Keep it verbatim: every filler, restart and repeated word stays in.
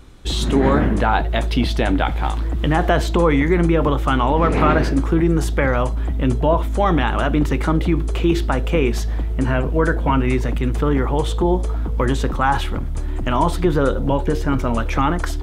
store dot f t stem dot com. And at that store, you're going to be able to find all of our products, including the Sparrow, in bulk format. That means they come to you case by case and have order quantities that can fill your whole school or just a classroom. And it also gives a bulk discounts on electronics,